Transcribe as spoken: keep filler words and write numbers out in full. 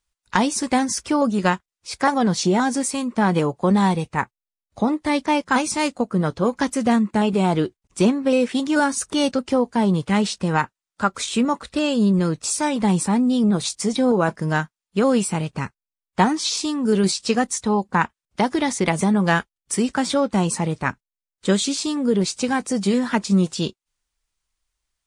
アイスダンス競技がシカゴのシアーズセンターで行われた。今大会開催国の統括団体である全米フィギュアスケート協会に対しては、各種目定員のうち最大さんにんの出場枠が用意された。男子シングルしちがつとおか、ダグラス・ラザノが追加招待された。女子シングルしちがつじゅうはちにち。